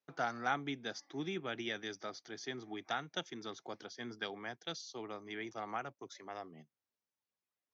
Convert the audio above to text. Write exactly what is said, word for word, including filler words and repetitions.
Per tant, l'àmbit d'estudi varia des dels tres-cents vuitanta fins als quatre-cents deu metres sobre el nivell del mar aproximadament.